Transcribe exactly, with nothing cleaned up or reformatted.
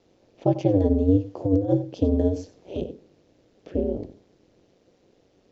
Fortunately, cooler King's April